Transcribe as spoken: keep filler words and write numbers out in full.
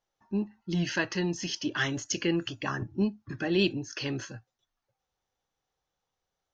lieferten sich die einstigen Giganten Überlebenskämpfe.